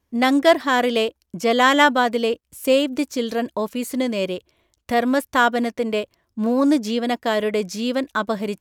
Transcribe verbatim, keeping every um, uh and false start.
നംഗർഹാറിലെ ജലാലാബാദിലെ save the children ഓഫീസിനു നേരെ ധർമസ്ഥാപനത്തിന്റെ മൂന്ന് ജീവനക്കാരുടെ ജീവൻ അപഹരിച്ച